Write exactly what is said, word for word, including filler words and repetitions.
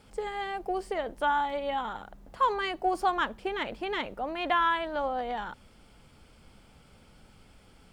เจ๊กูเสียใจอ่ะทำไมกูสมัครที่ไหนที่ไหนก็ไม่ได้เลยอ่ะ